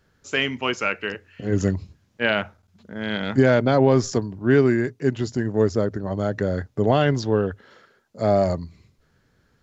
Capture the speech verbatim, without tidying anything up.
same voice actor. Amazing. Yeah. Yeah. Yeah, and that was some really interesting voice acting on that guy. The lines were um